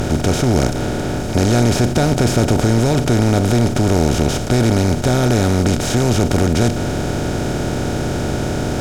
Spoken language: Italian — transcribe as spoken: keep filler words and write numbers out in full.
tutta sua. Negli anni settanta è stato coinvolto in un avventuroso, sperimentale e ambizioso progetto